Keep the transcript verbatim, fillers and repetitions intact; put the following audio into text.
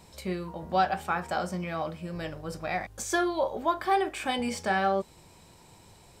to what a five thousand year old human was wearing. So what kind of trendy styles